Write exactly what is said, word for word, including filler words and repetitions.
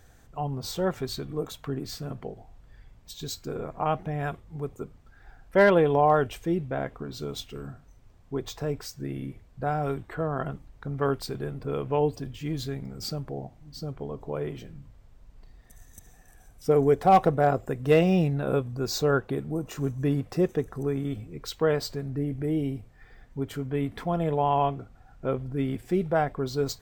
On the surface, it looks pretty simple. It's just an op amp with a fairly large feedback resistor, which takes the diode current, converts it into a voltage using the simple, simple equation. So we talk about the gain of the circuit, which would be typically expressed in dB, which would be twenty log of the feedback resistance